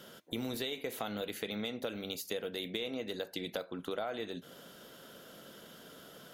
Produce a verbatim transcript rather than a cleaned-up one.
I musei che fanno riferimento al Ministero dei Beni e delle Attività Culturali e del